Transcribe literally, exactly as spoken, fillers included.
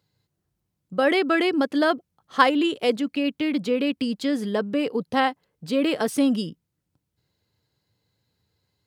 बड़े बड़े मतलब हाईली एजूकेटड जेह्ड़े टीचर्स लब्भे उत्थै जेह्ड़े असेंगी